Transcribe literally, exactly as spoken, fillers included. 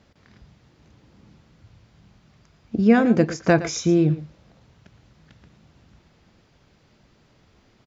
яндекс такси